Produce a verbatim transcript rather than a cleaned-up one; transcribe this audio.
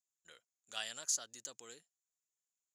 गायनाक साथ दिता पळय